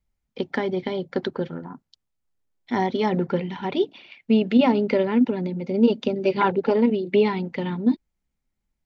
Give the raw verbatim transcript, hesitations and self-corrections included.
එකයි දෙකයි එකතු කරලා හරි අඩු කරලා හරි V B අයින් කරගන්න පුළුවන්. දැන් මෙතනදී එකෙන් දෙක අඩු කරලා V B අයින් කරාම